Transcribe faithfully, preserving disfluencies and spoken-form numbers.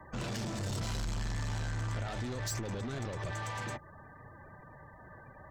Radio Slobodna Evropa.